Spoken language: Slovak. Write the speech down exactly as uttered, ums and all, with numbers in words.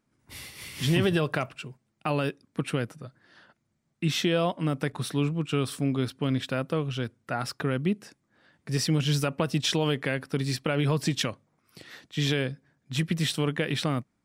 Že nevedel kapču. Ale počúvaj toto. Išiel na takú službu, čo funguje v Spojených štátoch, že TaskRabbit, kde si môžeš zaplatiť človeka, ktorý ti spraví hocičo. Čiže gé pé té štyri išla na